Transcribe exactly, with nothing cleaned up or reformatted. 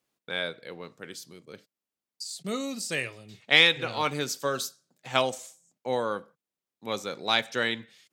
That it went pretty smoothly. Smooth sailing. And yeah. on his first health or was it life drain,